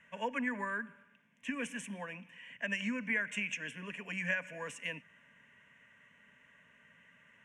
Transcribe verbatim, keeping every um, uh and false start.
Open your word to us this morning, and that you would be our teacher as we look at what you have for us in